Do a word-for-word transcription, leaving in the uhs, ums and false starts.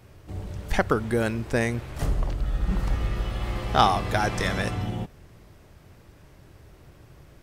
pepper gun thing. Oh, god damn it.